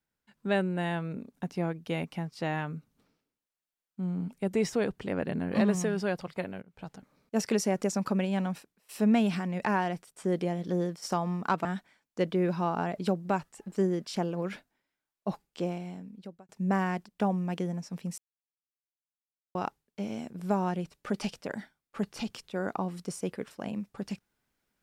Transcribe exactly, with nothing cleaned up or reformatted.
Men eh, att jag eh, kanske... Mm, ja, det är så jag upplever det nu. Mm. Eller så är det så jag tolkar det när du pratar. Jag skulle säga att det som kommer igenom för mig här nu är ett tidigare liv som Abba. Där du har jobbat vid källor. Och eh, jobbat med de magierna som finns. Och eh, varit protector. Protector of the sacred flame. Protect-